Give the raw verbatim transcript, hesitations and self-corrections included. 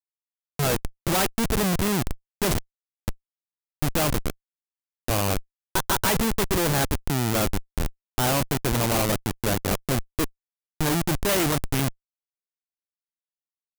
Uh, why keep it in view? Just uh, I, I do think it will happen to uh, I don't think they're going to want to let this drag out. You know, you can say when